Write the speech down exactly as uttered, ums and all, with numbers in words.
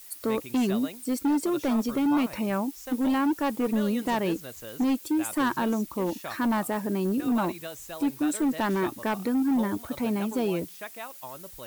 तो इं जिस्निजौ दाइनजिदाइन मायथाइयाव गुलाम कादिरनि दारै नैथि शाह आलमखौ खाना जाहोनायनि उनाव टिपु सुल्ताना गाबदों होनना फोथायनाय जायो।